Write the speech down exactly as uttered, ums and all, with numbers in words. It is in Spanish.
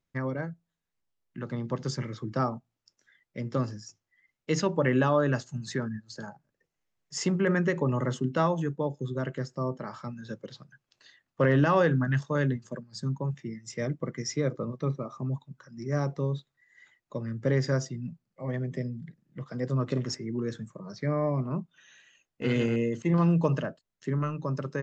ahora lo que me importa es el resultado. Entonces, eso por el lado de las funciones, o sea, simplemente con los resultados yo puedo juzgar que ha estado trabajando esa persona. Por el lado del manejo de la información confidencial, porque es cierto, nosotros trabajamos con candidatos, con empresas, y obviamente los candidatos no quieren que se divulgue su información, ¿no? Ujú. Eh, firman un contrato, firman un contrato